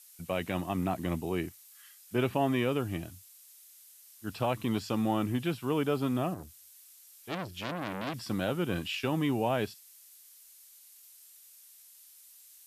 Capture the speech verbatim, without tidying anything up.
Like, I'm, I'm not going to believe. But if on the other hand, you're talking to someone who just really doesn't know, they just genuinely need some evidence. Show me why it's